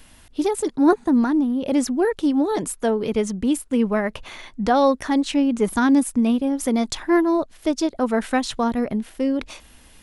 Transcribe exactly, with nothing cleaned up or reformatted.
He doesn't want the money. It is work he wants, though it is beastly work. Dull country, dishonest natives, an eternal fidget over fresh water and food.